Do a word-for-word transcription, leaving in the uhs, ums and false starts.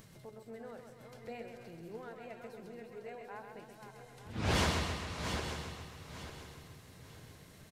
por los menores, pero que no había que subir el video a Facebook.